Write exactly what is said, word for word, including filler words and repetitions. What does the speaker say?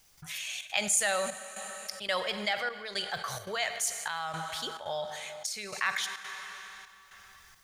And so, you know, it never really equipped um, people to actually